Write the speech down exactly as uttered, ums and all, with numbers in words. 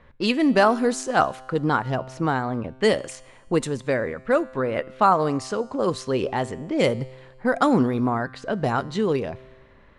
Even Belle herself could not help smiling at this, which was very appropriate, following so closely as it did her own remarks about Julia.